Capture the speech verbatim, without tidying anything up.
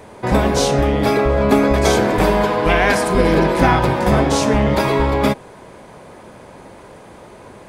Country, last will cop country.